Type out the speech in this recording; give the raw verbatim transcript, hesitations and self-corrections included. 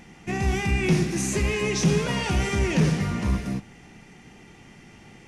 Decision made.